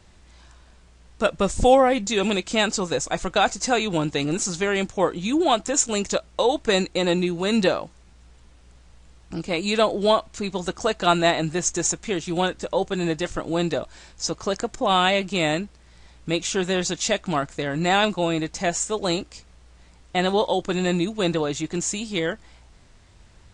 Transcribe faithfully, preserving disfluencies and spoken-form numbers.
But before I do, I'm going to cancel this. I forgot to tell you one thing, and this is very important. You want this link to open in a new window. Okay, you don't want people to click on that and this disappears. You want it to open in a different window. So click apply again. Make sure there's a check mark there. Now I'm going to test the link, and it will open in a new window, as you can see here.